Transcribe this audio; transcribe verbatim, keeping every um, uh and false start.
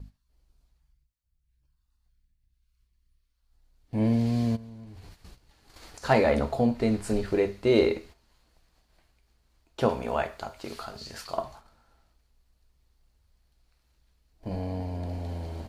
うーん。海外のコンテンツに触れて、興味湧いたっていう感じですか？うーん。